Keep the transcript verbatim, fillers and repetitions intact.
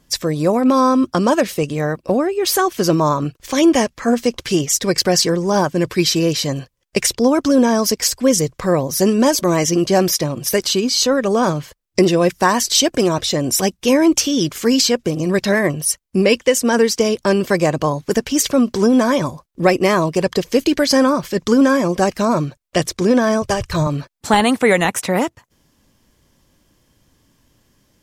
It's for your mom, a mother figure, or yourself as a mom. Find that perfect piece to express your love and appreciation. Explore Blue Nile's exquisite pearls and mesmerizing gemstones that she's sure to love. Enjoy fast shipping options like guaranteed free shipping and returns. Make this Mother's Day unforgettable with a piece from Blue Nile. Right now, get up to fifty percent off at Blue Nile dot com. That's Blue Nile dot com. Planning for your next trip?